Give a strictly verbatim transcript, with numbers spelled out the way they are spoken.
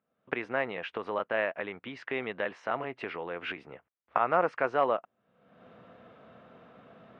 Признание, что золотая олимпийская медаль самая тяжелая в жизни. Она рассказала